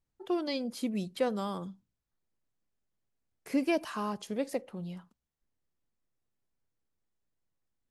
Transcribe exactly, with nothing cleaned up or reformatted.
돈인 집이 있잖아. 그게 다 줄백색 돈이야.